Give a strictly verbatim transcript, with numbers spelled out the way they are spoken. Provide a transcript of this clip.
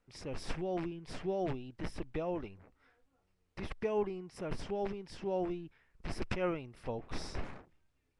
It's uh, slowly, slowly disappearing. These buildings are slowly, slowly disappearing, folks.